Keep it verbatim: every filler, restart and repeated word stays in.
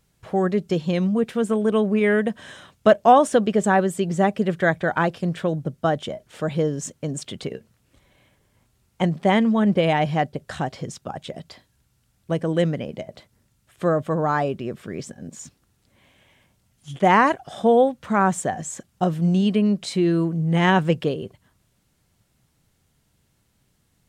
reported to him, which was a little weird. But also because I was the executive director, I controlled the budget for his institute. And then one day I had to cut his budget, like eliminate it, for a variety of reasons. That whole process of needing to navigate